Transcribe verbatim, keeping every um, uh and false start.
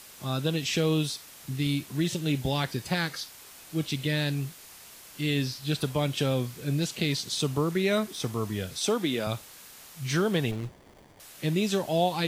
Uh, then it shows the recently blocked attacks, which again is just a bunch of, in this case, Suburbia, Suburbia, Serbia, Germany, and these are all I